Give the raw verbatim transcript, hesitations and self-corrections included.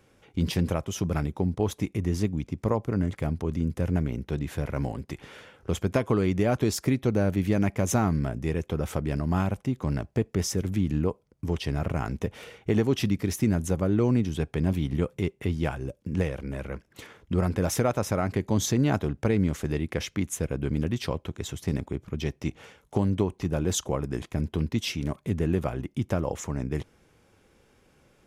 incentrato su brani composti ed eseguiti proprio nel campo di internamento di Ferramonti. Lo spettacolo è ideato e scritto da Viviana Casam, diretto da Fabiano Marti, con Peppe Servillo, voce narrante, e le voci di Cristina Zavalloni, Giuseppe Naviglio e Eyal Lerner. Durante la serata sarà anche consegnato il premio Federica Spitzer duemiladiciotto, che sostiene quei progetti condotti dalle scuole del Canton Ticino e delle valli italofone del